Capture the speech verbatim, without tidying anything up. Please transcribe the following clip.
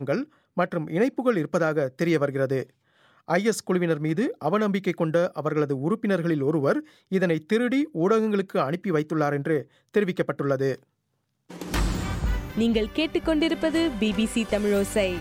மற்றும் இணைப்புகள் இருப்பதாக தெரிய வருகிறது. ஐ எஸ் குழுவினர் மீது அவநம்பிக்கை கொண்ட அவர்களது உறுப்பினர்களில் ஒருவர் இதனை திருடி ஊடகங்களுக்கு அனுப்பி வைத்துள்ளார் என்று தெரிவிக்கப்பட்டுள்ளது. நீங்கள் கேட்டுக்கொண்டிருப்பது பிபிசி தமிழோசை.